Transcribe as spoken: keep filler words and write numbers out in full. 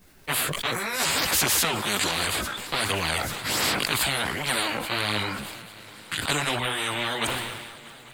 This is so good live, by the way. If you're, you know, um, I don't know where you are with